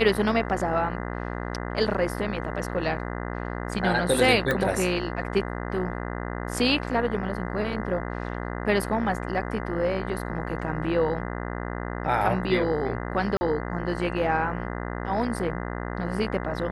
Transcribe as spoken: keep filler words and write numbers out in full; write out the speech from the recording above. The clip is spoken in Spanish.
pero eso no me pasaba el resto de mi etapa escolar, sino, Ah, no te los sé, como encuentras. que la actitud, sí, claro, yo me los encuentro, pero es como más la actitud de ellos, como que cambió, Ah, ok, ok. cambió cuando, cuando llegué a, a once, no sé si te pasó.